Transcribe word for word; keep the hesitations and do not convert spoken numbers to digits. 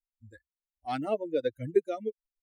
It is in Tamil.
ஆனா அவங்க அதை கண்டுக்காம